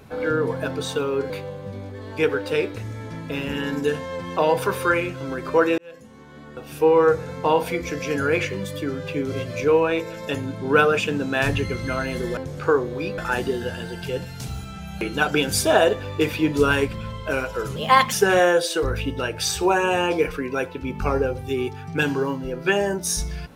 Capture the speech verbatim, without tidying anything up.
or episode, give or take, and all for free. I'm recording it for all future generations to to enjoy and relish in the magic of Narnia the West per week. I did it as a kid. That being said, if you'd like uh, early access, or if you'd like swag, if you'd like to be part of the member-only events,